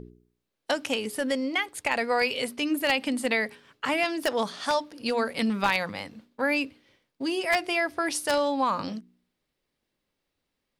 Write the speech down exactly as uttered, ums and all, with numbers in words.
Okay, so the next category is things that I consider items that will help your environment, right? We are there for so long.